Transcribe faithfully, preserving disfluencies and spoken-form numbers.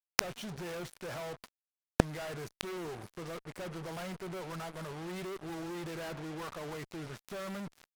such as this to help and guide us through. So that because of the length of it, we're not going to read it. We'll read it as we work our way through the sermon.